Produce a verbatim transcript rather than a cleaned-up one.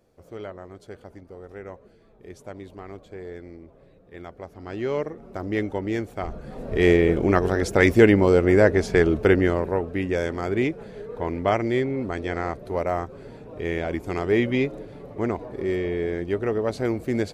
La noche de Jacinto Guerrero esta misma noche en, en la Plaza Mayor. También comienza eh, una cosa que es tradición y modernidad, que es el premio Rock Villa de Madrid con Burning. Mañana actuará eh, Arizona Baby. Bueno, eh, yo creo que va a ser un fin de semana